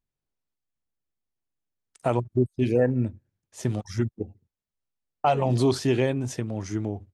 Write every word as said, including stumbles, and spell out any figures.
Alonso Sirène, c'est mon jumeau. Alonso Sirène, c'est mon jumeau.